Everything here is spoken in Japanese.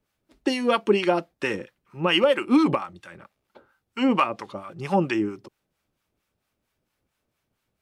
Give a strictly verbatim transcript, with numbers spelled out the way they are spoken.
っていうアプリがあって、まあ、いわゆる Uber みたいな。Uber とか日本でいうと